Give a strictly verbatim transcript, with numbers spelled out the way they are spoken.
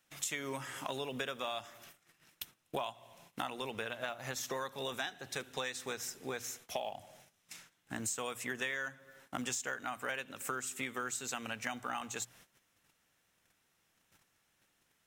to a little bit of a, well, not a little bit, a historical event that took place with, with Paul. And so if you're there, I'm just starting off right at the first few verses. I'm going to jump around just